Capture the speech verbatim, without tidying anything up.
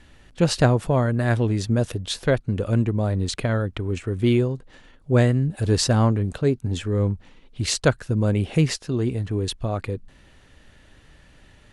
Just how far Natalie's methods threatened to undermine his character was revealed when, at a sound in Clayton's room, he stuck the money hastily into his pocket.